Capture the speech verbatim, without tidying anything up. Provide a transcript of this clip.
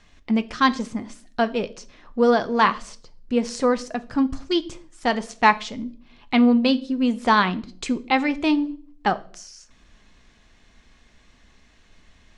and the consciousness of it will at last be a source of complete satisfaction and will make you resigned to everything else.